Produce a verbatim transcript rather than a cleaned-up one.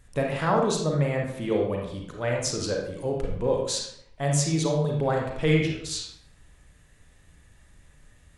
then how does the man feel when he glances at the open books and sees only blank pages?